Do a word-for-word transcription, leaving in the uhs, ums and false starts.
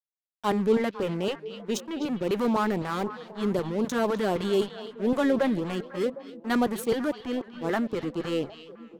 அன்புள்ள பெண்ணே, விஷ்ணுவின் வடிவமான நான் இந்த மூன்றாவது அடியை உங்களுடன் இணைத்து நமது செல்வத்தில் வளம் பெறுகிறேன்.